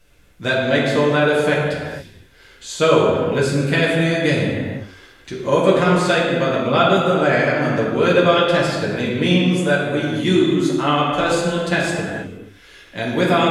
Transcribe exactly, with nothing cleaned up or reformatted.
that makes all that effective. So, listen carefully again. To overcome Satan by the blood of the Lamb and the word of our testimony means that we use our personal testimony. And with our